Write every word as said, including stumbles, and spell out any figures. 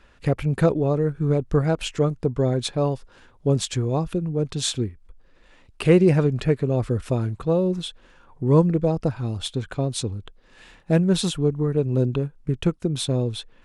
Captain Cutwater, who had perhaps drunk the bride's health once too often, went to sleep. Katie, having taken off her fine clothes, roamed about the house disconsolate, and Missus Woodward and Linda betook themselves